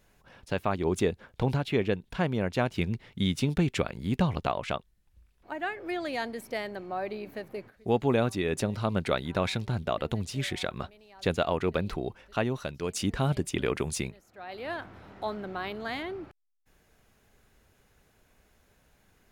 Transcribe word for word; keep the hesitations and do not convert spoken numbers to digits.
才发邮件同他确认泰米尔家庭已经被转移到了岛上。我不了解将他们转移到圣诞岛的动机是什么。现在澳洲本土还有很多其他的急流中心。